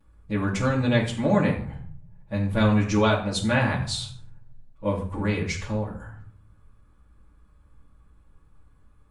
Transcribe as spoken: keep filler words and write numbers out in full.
They returned the next morning and found a gelatinous mass of grayish color.